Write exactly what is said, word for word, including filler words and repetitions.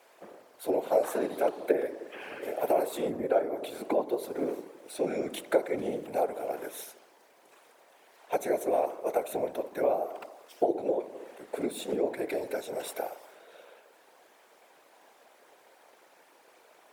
その反省に立って新しい未来を築こうとする、そういうきっかけになるからです。はちがつは私どもにとっては多くの苦しみを経験いたしました。